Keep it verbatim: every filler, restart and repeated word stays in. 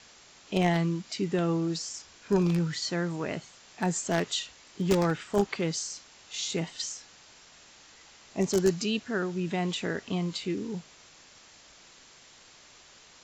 and to those whom you serve with. As such, your focus shifts. And so the deeper we venture into